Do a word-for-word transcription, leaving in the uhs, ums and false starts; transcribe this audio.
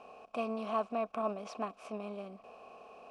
Then you have my promise, Maximilian.